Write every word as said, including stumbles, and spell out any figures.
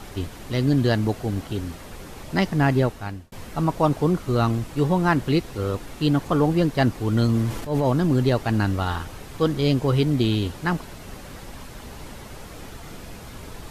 และเงินเดือนบ่คุ้มกินในขณะเดียวกันกรรมกรขนเครื่องอยู่โรงงานผลิตเกิบที่นครหลวงเวียงจันทน์ผู้หนึ่งก็เว้าในมือเดียวกันนั่นว่าตนเองก็เห็นดีนำ